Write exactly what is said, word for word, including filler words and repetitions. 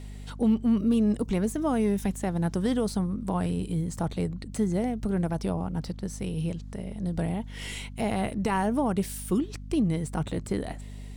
Och min upplevelse var ju faktiskt även att, och vi då som var i, i startled tio på grund av att jag naturligtvis är helt eh, nybörjare, eh, där var det fullt inne i startled tio.